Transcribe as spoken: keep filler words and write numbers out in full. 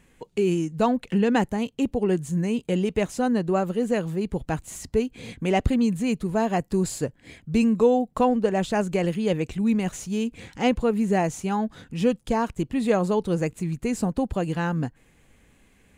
Et donc, le matin et pour le dîner, les personnes doivent réserver pour participer, mais l'après-midi est ouvert à tous. Bingo, conte de la chasse-galerie avec Louis Mercier, improvisation, jeux de cartes et plusieurs autres activités sont au programme.